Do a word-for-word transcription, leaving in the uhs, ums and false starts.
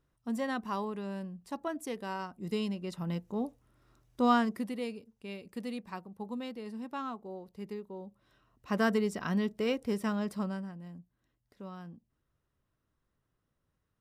언제나 바울은 첫 번째가 유대인에게 전했고 또한 그들에게 그들이 복음에 대해서 회방하고 대들고 받아들이지 않을 때 대상을 전환하는 그러한